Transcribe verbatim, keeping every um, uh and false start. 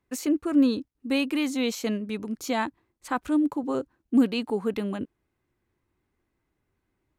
नारसिनफोरनि बे ग्रेजुएशन बिबुंथिआ साफ्रोमखौबो मोदै गहोदोंमोन।